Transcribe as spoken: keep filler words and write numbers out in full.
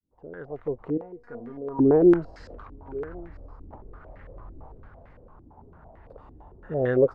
Tires look okay. Aluminum rims. And looks